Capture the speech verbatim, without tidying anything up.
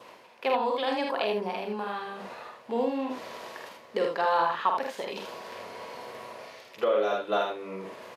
Cái mong ước lớn nhất của em là em uh, muốn được uh, học bác sĩ. Rồi là là